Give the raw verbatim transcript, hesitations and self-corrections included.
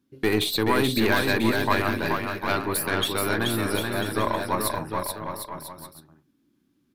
به اشتباه بی‌ادبی پایان دهید و گسترش دادن نظارت را آغاز کنید.